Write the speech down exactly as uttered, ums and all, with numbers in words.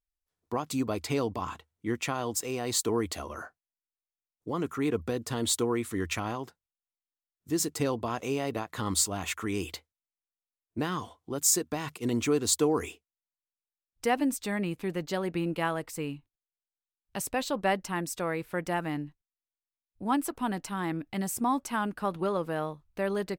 Brought to you by Talebot, your child's A I storyteller. Want to create a bedtime story for your child? Visit talebot A I dot com slash create. Now, let's sit back and enjoy the story. Devin's Journey Through the Jellybean Galaxy. A special bedtime story for Devin. Once upon a time, in a small town called Willowville, there lived a